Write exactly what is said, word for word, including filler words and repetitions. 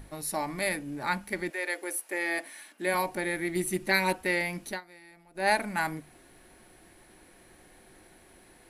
Non so, a me anche vedere queste le opere rivisitate in chiave moderna.